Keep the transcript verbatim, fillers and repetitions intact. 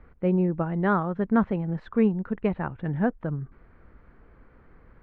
They knew by now that nothing in the screen could get out and hurt them.